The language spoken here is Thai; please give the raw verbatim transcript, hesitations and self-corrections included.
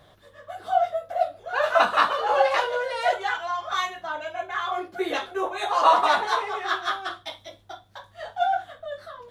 คอจะเต็มรู้แล้วรู้แล้วอยากร้องไห้แต่ตอนนั้นหน้ามันเปียกดูไม่ออก